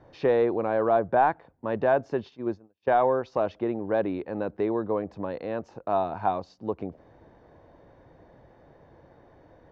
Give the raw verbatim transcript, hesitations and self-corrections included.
Shay, when I arrived back, my dad said she was in the shower slash getting ready and that they were going to my aunt's uh, house looking